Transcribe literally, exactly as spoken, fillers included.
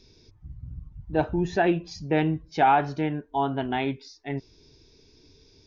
The Hussites then charged in on the knights and